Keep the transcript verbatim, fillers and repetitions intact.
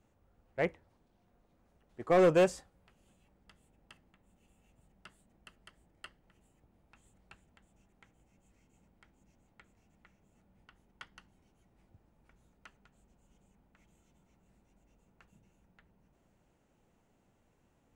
right. Because of this,